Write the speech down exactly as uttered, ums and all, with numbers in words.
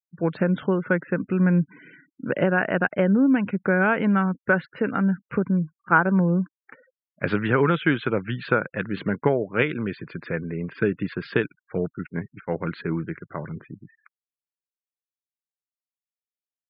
bruge tandtråd for eksempel, men er der, er der andet, man kan gøre, end at børste tænderne på den rette måde? Altså, vi har undersøgelser, der viser, at hvis man går regelmæssigt til tandlægen, så er de sig selv forebyggende i forhold til at udvikle parodontitis.